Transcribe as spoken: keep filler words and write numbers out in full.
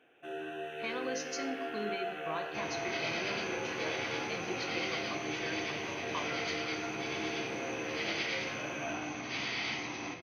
Panelists included broadcaster Daniel Richard and newspaper publisher Michael Collins.